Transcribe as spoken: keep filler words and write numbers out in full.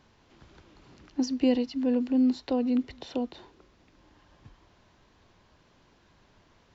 сбер я тебя люблю на сто один пятьсот